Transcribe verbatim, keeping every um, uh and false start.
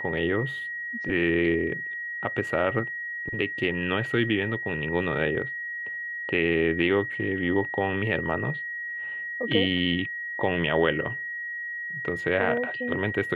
con ellos, eh, a pesar de que no estoy viviendo con ninguno de ellos. Te digo que vivo con mis hermanos Ok, y con mi abuelo. Entonces, a- ok. actualmente estoy